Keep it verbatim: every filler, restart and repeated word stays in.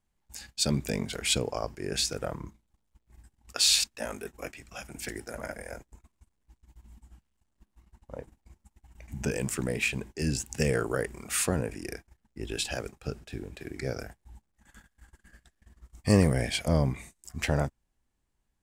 Some things are so obvious that I'm astounded why people haven't figured them out yet. Like, the information is there right in front of you. You just haven't put two and two together. Anyways, um, I'm trying not